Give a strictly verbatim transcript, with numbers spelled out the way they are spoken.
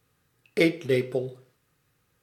eetlepel